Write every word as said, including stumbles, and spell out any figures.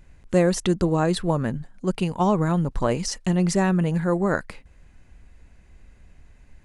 There stood the wise woman, looking all round the place and examining her work.